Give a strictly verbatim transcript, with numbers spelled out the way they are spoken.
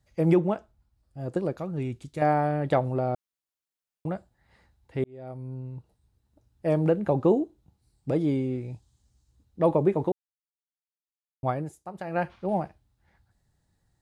em Dung á, à, tức là có người cha chồng là đó, thì um, em đến cầu cứu, bởi vì đâu còn biết cầu cứu ngoài tắm sang ra, đúng không ạ?